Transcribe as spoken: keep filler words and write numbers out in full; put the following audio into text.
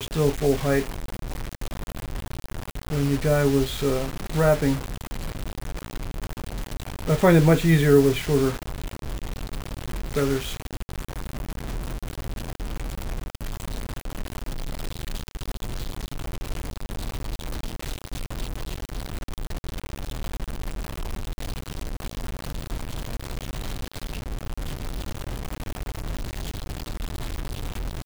still full height when the guy was uh, wrapping. I find it much easier with shorter feathers.